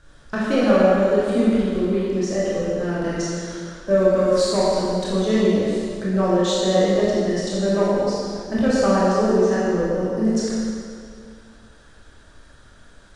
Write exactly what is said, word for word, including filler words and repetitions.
I fear, however, that few people read Miss Edgeworth nowadays, though both Scott and Turgenev acknowledged their indebtedness to her novels, and her style is always admirable in its